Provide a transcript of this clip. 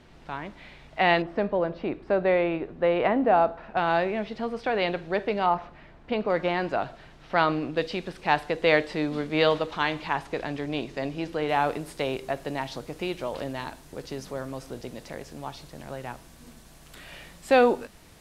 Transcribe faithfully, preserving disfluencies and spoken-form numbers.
fine, and simple and cheap. So they, they end up, uh, you know, she tells the story, they end up ripping off pink organza from the cheapest casket there to reveal the pine casket underneath. And he's laid out in state at the National Cathedral in that, which is where most of the dignitaries in Washington are laid out. So